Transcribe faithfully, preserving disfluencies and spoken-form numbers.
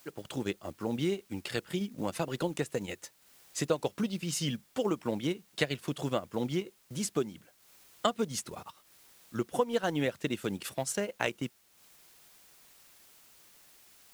pour trouver un plombier, une crêperie ou un fabricant de castagnettes. C'est encore plus difficile pour le plombier car il faut trouver un plombier disponible. Un peu d'histoire. Le premier annuaire téléphonique français a été